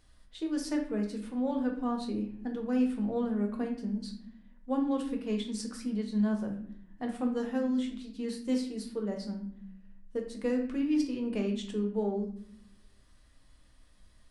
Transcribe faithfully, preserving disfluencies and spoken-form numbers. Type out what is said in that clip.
She was separated from all her party and away from all her acquaintance. One mortification succeeded another, and from the whole she deduced this useful lesson, that to go previously engaged to a ball